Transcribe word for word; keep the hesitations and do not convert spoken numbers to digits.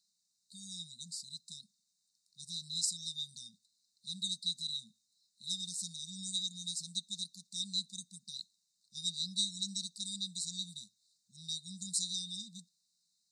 தூயவனும் சிரித்தான். அதை நீ சொல்ல வேண்டாம், எங்களுக்கே தெரியும். இளவரசன் அருள்மொழிவர்மனை சந்திப்பதற்குத்தான் நீ புறப்பட்டாய். அவன் எங்கே ஒளிந்திருக்கிறான் என்று சொல்லிவிடு. உன்னை ஒன்றும் செய்யாமல்